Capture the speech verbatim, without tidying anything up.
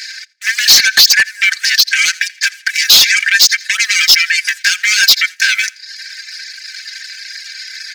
Unes l'extrem nord-est de l'àmbit d'ampliació resta fora de la zona inundable esmentada.